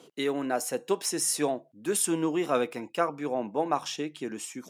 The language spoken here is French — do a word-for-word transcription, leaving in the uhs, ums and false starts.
Et on a cette obsession de se nourrir avec un carburant bon marché qui est le sucre.